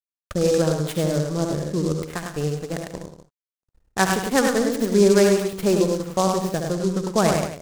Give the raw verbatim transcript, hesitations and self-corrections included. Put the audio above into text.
played round the chair of Mother, who looked happy and forgetful. After Temperance had rearranged the table for Father's supper, we were quiet.